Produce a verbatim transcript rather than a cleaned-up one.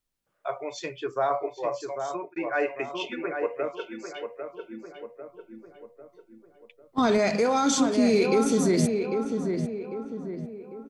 a conscientizar a população sobre a efetiva importância do. Olha, eu acho que esse exercício